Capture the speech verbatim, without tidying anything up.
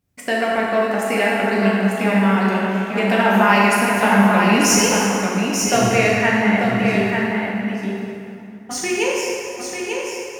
στο Ευρωπαϊκό Δικαστήριο Ανθρωπίνων Δικαιωμάτων για το ναυάγιο στην Αφροδονήσι, το οποίο είχαν πρόσφυγες.